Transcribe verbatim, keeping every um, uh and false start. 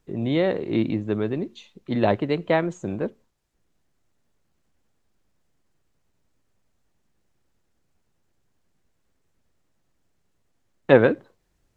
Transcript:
Niye e, izlemedin hiç? İlla ki denk gelmişsindir. Evet.